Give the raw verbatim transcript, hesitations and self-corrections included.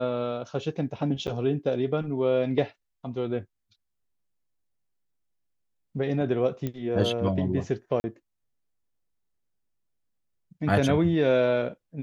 خشيت امتحان من شهرين تقريبا ونجحت الحمد لله. بقينا دلوقتي عاش بقى بي ام بي والله. سيرتيفايد. انت عاش يا محمد. ناوي آه،